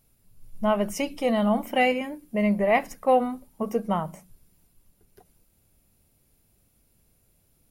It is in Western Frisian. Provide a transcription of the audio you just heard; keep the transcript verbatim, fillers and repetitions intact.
Nei wat sykjen en omfreegjen bin ik derefter kommen hoe't it moat.